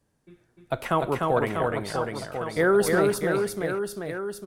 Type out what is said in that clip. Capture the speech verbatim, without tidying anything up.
Account reporting, reporting, reporting, reporting, reporting, errors, errors, errors, errors, errors, errors.